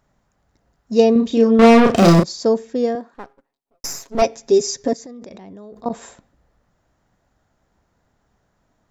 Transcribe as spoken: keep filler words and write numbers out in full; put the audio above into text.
Yeng Pway Ngon and Sophia Hart has met this person that I know of.